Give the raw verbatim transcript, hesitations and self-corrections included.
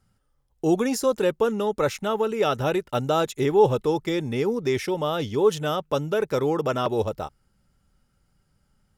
ઓગણીસો ત્રેપનનો પ્રશ્નાવલિ આધારિત અંદાજ એવો હતો કે નેવું દેશોમાં યોજના પંદર કરોડ બનાવો હતા.